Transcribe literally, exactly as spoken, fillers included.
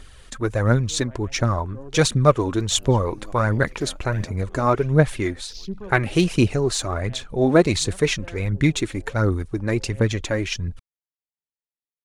with their own simple charm, just muddled and spoilt by a reckless planting of garden refuse, and heathy hillsides already sufficiently and beautifully clothed with native vegetation